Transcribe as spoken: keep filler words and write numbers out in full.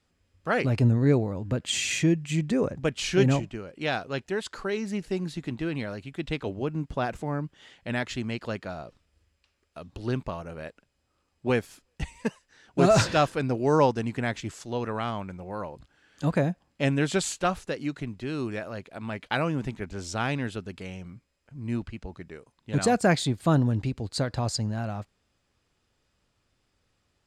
Right. Like in the real world. But should you do it? But should you, know? you do it? Yeah. Like there's crazy things you can do in here. Like you could take a wooden platform and actually make like a a blimp out of it with with uh. stuff in the world, and you can actually float around in the world. Okay. And there's just stuff that you can do that like I'm like I don't even think the designers of the game knew people could do. You Which know? That's actually fun when people start tossing that off.